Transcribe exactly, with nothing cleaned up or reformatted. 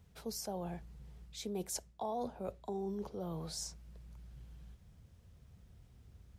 sewer. She makes all her own clothes.